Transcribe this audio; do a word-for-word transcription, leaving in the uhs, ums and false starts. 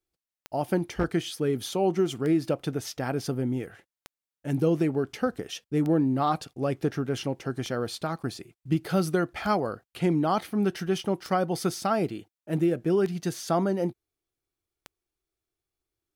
Often Turkish slave soldiers raised up to the status of emir. And though they were Turkish, they were not like the traditional Turkish aristocracy, because their power came not from the traditional tribal society and the ability to summon and